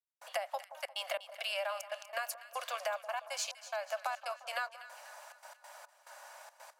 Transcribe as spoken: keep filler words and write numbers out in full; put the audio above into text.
Dintre membrii erau întâlnați cu curtul de apărare și de altă parte obținea